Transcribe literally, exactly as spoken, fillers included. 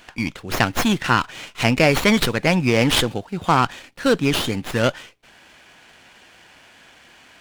与图像记忆卡，涵盖三十九个单元生活绘画，特别选择